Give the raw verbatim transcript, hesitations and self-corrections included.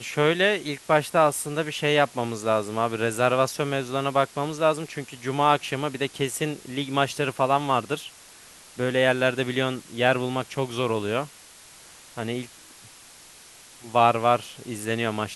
Şöyle ilk başta aslında bir şey yapmamız lazım abi. Rezervasyon mevzularına bakmamız lazım. Çünkü cuma akşamı bir de kesin lig maçları falan vardır. Böyle yerlerde biliyorsun yer bulmak çok zor oluyor. Hani ilk var var izleniyor maç.